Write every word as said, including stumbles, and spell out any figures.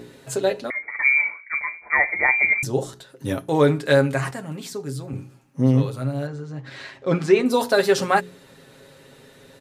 Zur Leitlauf. Sucht. Ja. Und ähm, da hat er noch nicht so gesungen. Mhm. So, sondern, und Sehnsucht habe ich ja schon mal.